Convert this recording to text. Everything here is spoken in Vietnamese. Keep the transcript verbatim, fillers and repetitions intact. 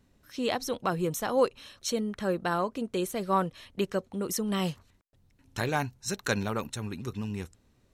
khi áp dụng bảo hiểm xã hội. Trên thời báo Kinh tế Sài Gòn đề cập nội dung này. Thái Lan rất cần lao động trong lĩnh vực nông nghiệp.